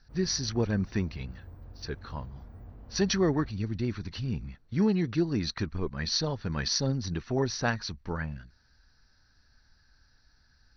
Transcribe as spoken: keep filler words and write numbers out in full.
"This is what I'm thinking," said Connell. "Since you are working every day for the king, you and your gillies could put myself and my sons into four sacks of bran."